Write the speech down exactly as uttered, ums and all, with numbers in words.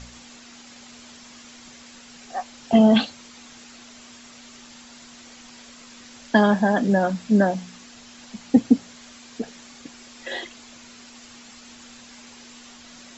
Ah, ajá, no, no.